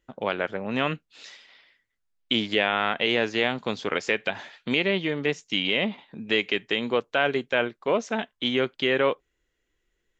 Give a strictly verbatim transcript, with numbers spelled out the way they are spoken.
o a la reunión y ya ellas llegan con su receta. Mire, yo investigué de que tengo tal y tal cosa y yo quiero